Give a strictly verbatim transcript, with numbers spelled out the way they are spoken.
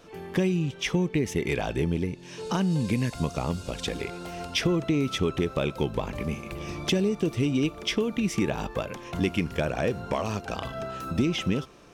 कई छोटे से इरादे मिले, अनगिनत मुकाम पर चले, छोटे छोटे पल को बांटने चले तो थे ये एक छोटी सी राह पर, लेकिन कर आए बड़ा काम। देश में